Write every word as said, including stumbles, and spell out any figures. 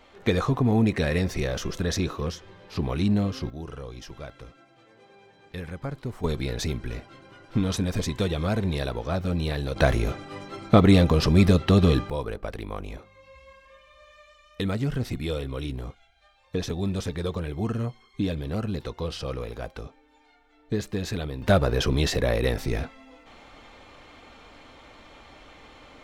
que dejó como única herencia a sus tres hijos, su molino, su burro y su gato. El reparto fue bien simple. No se necesitó llamar ni al abogado ni al notario. Habrían consumido todo el pobre patrimonio. El mayor recibió el molino, el segundo se quedó con el burro y al menor le tocó solo el gato. Este se lamentaba de su mísera herencia.